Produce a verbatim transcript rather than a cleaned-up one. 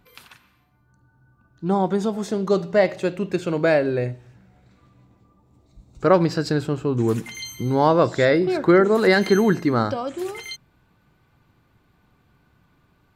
No, pensavo fosse un God Pack, cioè tutte sono belle. Però mi sa ce ne sono solo due. Nuova, ok. Squirtle, Squirtle e anche l'ultima.